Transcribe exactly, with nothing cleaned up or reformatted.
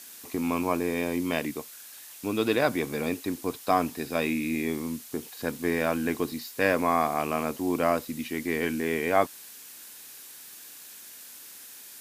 qualche manuale in merito. Il mondo delle api è veramente importante, sai, per- serve all'ecosistema, alla natura. Si dice che le api